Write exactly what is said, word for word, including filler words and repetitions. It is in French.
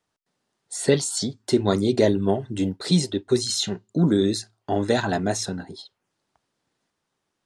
Celle-ci témoigne également d'une prise de position houleuse envers la maçonnerie.